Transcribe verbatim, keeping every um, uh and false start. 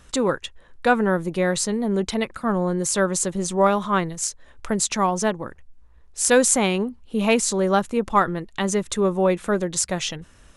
Stuart, governor of the garrison and lieutenant colonel in the service of His Royal Highness, Prince Charles Edward. So saying, he hastily left the apartment as if to avoid further discussion.